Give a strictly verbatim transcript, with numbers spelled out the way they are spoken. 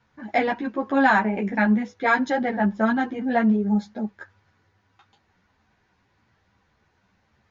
È la più popolare e grande spiaggia della zona di Vladivostok.